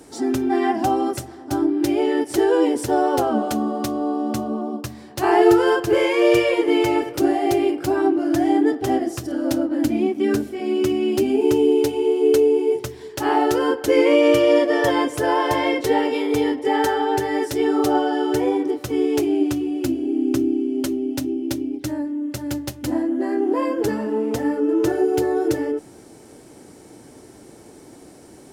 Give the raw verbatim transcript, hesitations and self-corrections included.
that holds a mirror to your soul. I will be the earthquake crumbling the pedestal beneath your feet. I will be the landslide dragging you down as you wallow in defeat. Na, na, na, na, na, na.